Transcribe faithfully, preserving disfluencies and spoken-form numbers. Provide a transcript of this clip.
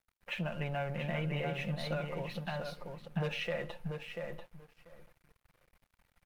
affectionately known in aviation circles as the shed. The shed.